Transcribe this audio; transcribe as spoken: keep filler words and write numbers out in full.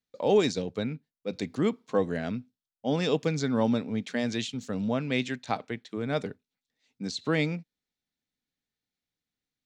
always open, but the group program only opens enrollment when we transition from one major topic to another. In the spring,